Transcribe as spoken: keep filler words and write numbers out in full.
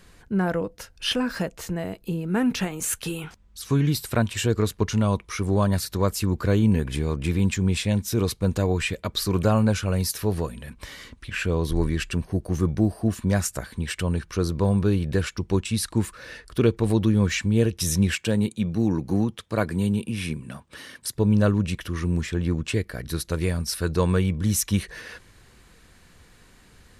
Naród szlachetny i męczeński. Swój list Franciszek rozpoczyna od przywołania sytuacji Ukrainy, gdzie od dziewięciu miesięcy rozpętało się absurdalne szaleństwo wojny. Pisze o złowieszczym huku wybuchów, miastach niszczonych przez bomby i deszczu pocisków, które powodują śmierć, zniszczenie i ból, głód, pragnienie i zimno. Wspomina ludzi, którzy musieli uciekać, zostawiając swe domy i bliskich.